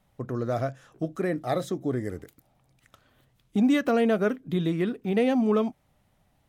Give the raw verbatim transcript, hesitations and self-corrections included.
பட்டுள்ளதாக உக்ரைன் அரசு கூறுகிறது. இந்திய தலைநகர் டில்லியில் இணையம் மூலம்